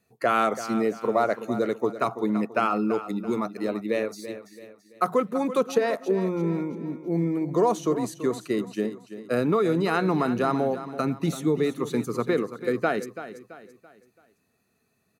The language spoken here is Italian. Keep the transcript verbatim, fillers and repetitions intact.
Carsi nel provare a chiuderle col tappo in metallo, quindi due materiali diversi. A quel punto c'è un, un grosso rischio schegge. Eh, noi ogni anno mangiamo tantissimo vetro senza saperlo, per carità.